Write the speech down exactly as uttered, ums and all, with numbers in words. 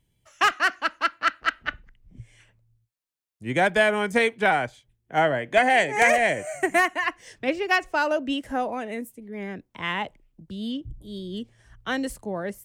You got that on tape, Josh? All right, go ahead. Go ahead. Make sure you guys follow B Co on Instagram at B E underscore